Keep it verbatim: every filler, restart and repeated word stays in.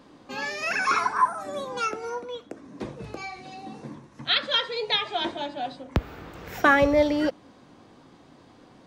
Finally